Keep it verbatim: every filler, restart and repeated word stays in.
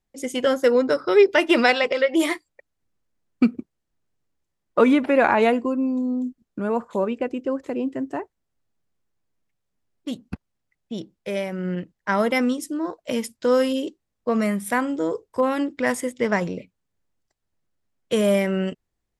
Necesito un segundo hobby para quemar la caloría. Oye, pero ¿hay algún nuevo hobby que a ti te gustaría intentar? Sí, sí. Em, ahora mismo estoy comenzando con clases de baile. Em,